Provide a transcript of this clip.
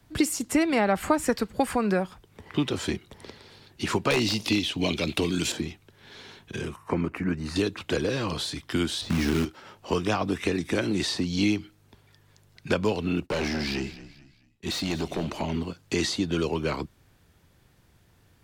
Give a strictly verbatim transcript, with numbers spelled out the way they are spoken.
Simplicité, mais à la fois cette profondeur. Tout à fait. Il ne faut pas hésiter souvent quand on le fait. Euh, comme tu le disais tout à l'heure, c'est que si je regarde quelqu'un, essayer d'abord de ne pas juger, essayer de comprendre, essayer de le regarder.